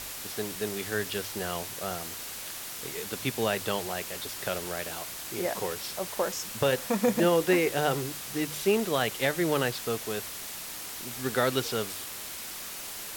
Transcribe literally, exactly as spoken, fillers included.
than, than we heard just now. Um, the people I don't like, I just cut them right out, yeah, of course. Of course. But, no, they, um, it seemed like everyone I spoke with, regardless of